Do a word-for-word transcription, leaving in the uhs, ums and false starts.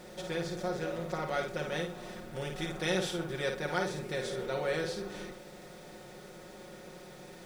e fazendo um trabalho também muito intenso, eu diria até mais intenso da U E S,